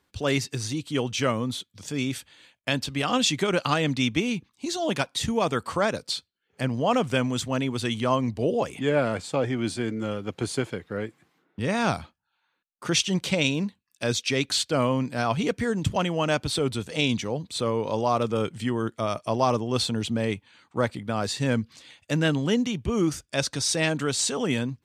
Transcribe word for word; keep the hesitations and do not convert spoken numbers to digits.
plays Ezekiel Jones, the thief. And to be honest, you go to I M D B, he's only got two other credits. And one of them was when he was a young boy. Yeah, I saw he was in uh, the Pacific, right? Yeah. Christian Kane as Jake Stone. Now, he appeared in twenty-one episodes of Angel, so a lot of the viewer, uh, a lot of the listeners may recognize him. And then Lindy Booth as Cassandra Cillian